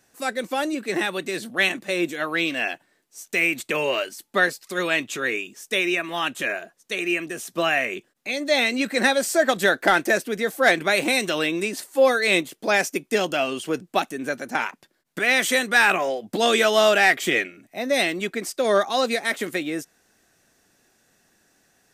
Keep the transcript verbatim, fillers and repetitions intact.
fucking fun you can have with this Rampage Arena. Stage doors, burst through entry, stadium launcher, stadium display. And then you can have a circle jerk contest with your friend by handling these four inch plastic dildos with buttons at the top. Bash and battle, blow your load action. And then you can store all of your action figures